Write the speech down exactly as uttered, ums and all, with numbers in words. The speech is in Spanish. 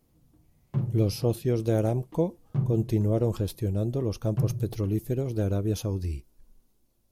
Los socios de Aramco continuaron gestionando los campos petrolíferos de Arabia Saudí.